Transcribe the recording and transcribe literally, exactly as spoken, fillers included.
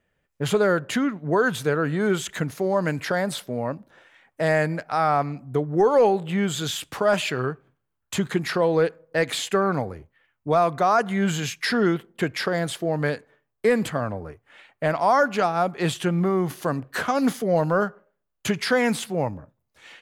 And so there are two words that are used, conform and transform. And um, the world uses pressure to control it externally, while God uses truth to transform it internally. And our job is to move from conformer to transformer.